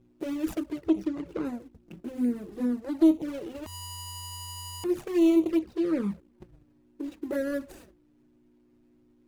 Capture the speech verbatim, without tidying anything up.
Tem esse aplicativo aqui, ó, do Google Play. Você entra aqui, ó, Xbox.